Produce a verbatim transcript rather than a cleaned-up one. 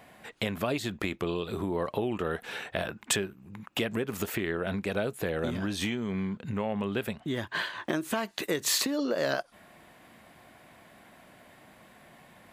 invited people who are older uh, to get rid of the fear and get out there and yeah. resume normal living. Yeah. In fact, it's still... Uh